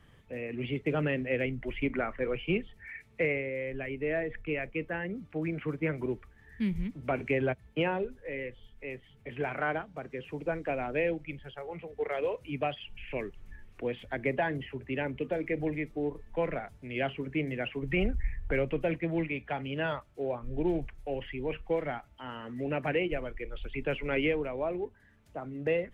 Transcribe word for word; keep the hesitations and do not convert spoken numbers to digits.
Eh, logísticament era impossible fer-ho així. Eh, la idea és que aquest any puguin sortir en grup, uh-huh. perquè la senyal és, és, és la rara, perquè surten cada deu a quinze segons un corredor i vas sol. Pues aquest any sortiran tot el que vulgui córrer, anirà sortint, anirà sortint, però tot el que vulgui caminar o en grup o si vols córrer amb una parella perquè necessites una lleure o alguna cosa, també